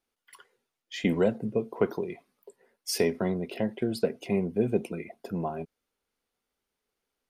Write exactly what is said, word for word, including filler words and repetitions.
She read the book quickly, savoring the characters that came vividly to mind.